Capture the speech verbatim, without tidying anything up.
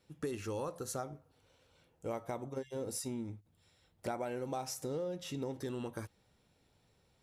P J, sabe? Eu acabo ganhando, assim, trabalhando bastante, não tendo uma carteira